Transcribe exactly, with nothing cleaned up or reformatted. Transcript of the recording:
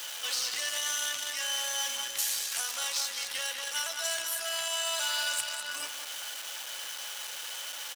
همش میگن اول